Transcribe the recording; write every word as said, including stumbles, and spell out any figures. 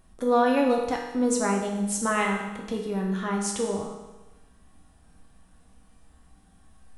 The lawyer looked up from his writing and smiled at the figure on the high stool.